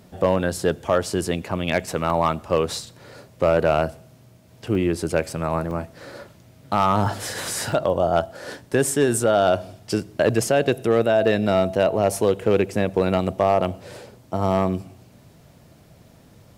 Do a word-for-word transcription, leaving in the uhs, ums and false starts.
bonus, it parses incoming X M L on post, but uh, who uses X M L anyway? Uh, so uh, this is, uh, just, I decided to throw that in, uh, that last little code example in on the bottom. Um,